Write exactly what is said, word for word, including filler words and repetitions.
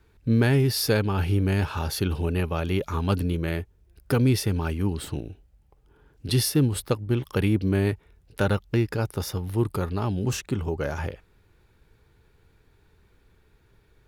میں اس سہ ماہی میں حاصل ہونے والی آمدنی میں کمی سے مایوس ہوں، جس سے مستقبل قریب میں ترقی کا تصور کرنا مشکل ہو گیا ہے۔